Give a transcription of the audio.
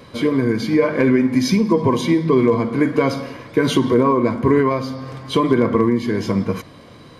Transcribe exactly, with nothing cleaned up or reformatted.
Les decía, el veinticinco por ciento de los atletas que han superado las pruebas son de la provincia de Santa Fe.